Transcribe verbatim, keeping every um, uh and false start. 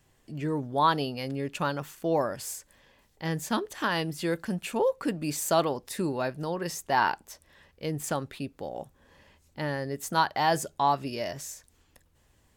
you're wanting and you're trying to force. And sometimes your control could be subtle too. I've noticed that in some people. And it's not as obvious.